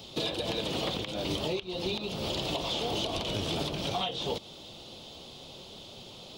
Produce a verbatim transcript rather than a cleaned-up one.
هي دي مخصوصة.